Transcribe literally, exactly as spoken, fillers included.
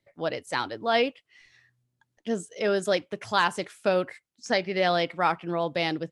what it sounded like, because it was like the classic folk psychedelic rock and roll band with